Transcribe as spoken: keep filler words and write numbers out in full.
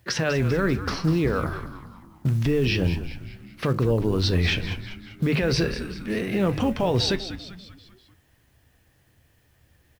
had a very clear vision for globalization. Because, you know, Pope Paul the Sixth